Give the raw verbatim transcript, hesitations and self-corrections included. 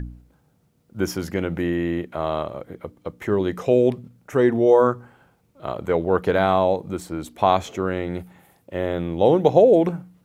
this is going to be uh, a, a purely cold trade war. Uh, they'll work it out. This is posturing. And lo and behold,